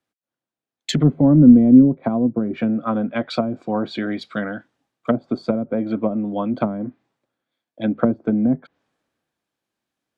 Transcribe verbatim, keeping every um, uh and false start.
To perform the manual calibration on an X I four series printer, press the Setup Exit button one time, and press the next